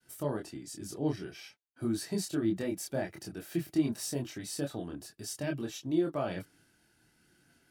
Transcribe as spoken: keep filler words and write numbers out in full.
authorities is Orgesh, whose history dates back to the fifteenth century settlement established nearby.